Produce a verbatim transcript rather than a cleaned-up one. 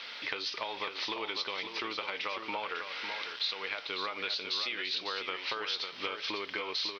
because all the fluid is going through the hydraulic motor. So we had to run this in series, where the first the fluid goes